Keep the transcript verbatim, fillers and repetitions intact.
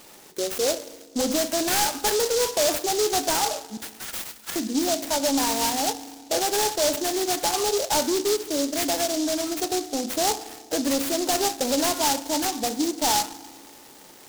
जैसे मुझे तो ना, पर मैं तुम्हें पर्सनली बताऊं, भी अच्छा बनाया है, पर मैं तुम्हें पर्सनली बताऊं, मेरी अभी भी फेवरेट अगर इन दोनों में से कोई पूछे तो दृश्यम का जो पहला पार्ट था ना वही था।